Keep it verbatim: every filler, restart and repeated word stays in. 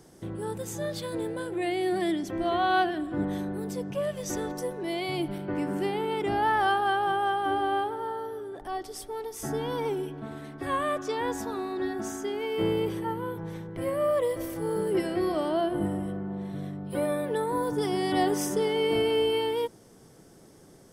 You're the sunshine in my rain when it's pouring. Won't you give yourself to me? Give it all. I just wanna see, I just wanna see how beautiful you are. You know that I see.